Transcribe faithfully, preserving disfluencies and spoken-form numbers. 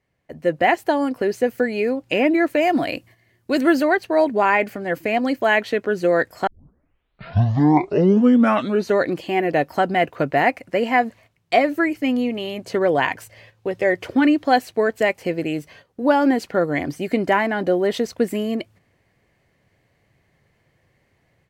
the best all-inclusive for you and your family. With resorts worldwide, from their family flagship resort, Club their only mountain resort in Canada, Club Med Quebec, they have everything you need to relax. With their twenty plus sports activities, wellness programs, you can dine on delicious cuisine